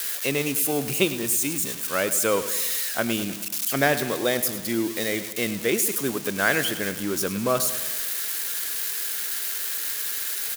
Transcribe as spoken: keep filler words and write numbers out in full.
in any full game this season, right? So, I mean, imagine what Lance will do in a in basically what the Niners are going to view as a must